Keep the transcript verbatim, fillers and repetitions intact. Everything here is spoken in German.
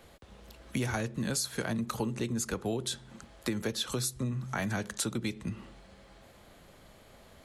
Wir halten es für ein grundlegendes Gebot, dem Wettrüsten Einhalt zu gebieten.